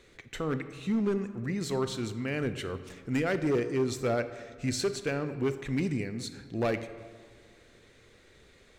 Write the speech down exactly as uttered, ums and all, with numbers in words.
turned human resources manager. And the idea is that he sits down with comedians like